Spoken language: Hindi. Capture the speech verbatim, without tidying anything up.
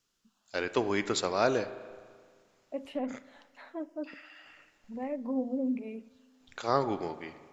अरे तो वही तो सवाल है। अच्छा। मैं घूमूंगी। कहाँ घूमोगी?